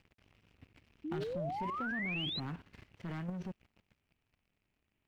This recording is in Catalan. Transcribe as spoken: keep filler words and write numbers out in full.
Els conceptes de meritar seran uns